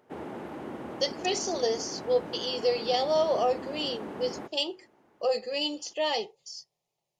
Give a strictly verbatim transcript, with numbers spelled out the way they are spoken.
The chrysalis will be either yellow or green with pink or green stripes.